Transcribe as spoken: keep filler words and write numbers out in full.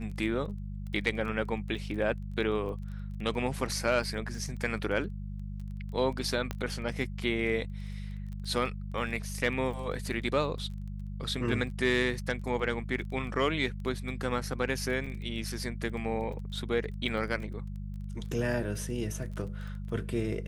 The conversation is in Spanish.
sentido y tengan una complejidad, pero no como forzada, sino que se sienta natural. O que sean personajes que son en extremo estereotipados, o simplemente mm. están como para cumplir un rol y después nunca más aparecen y se siente como súper inorgánico. Claro, sí, exacto. Porque